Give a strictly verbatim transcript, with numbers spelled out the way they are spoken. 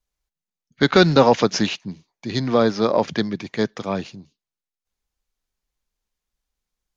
Wir können darauf verzichten, die Hinweise auf dem Etikett reichen.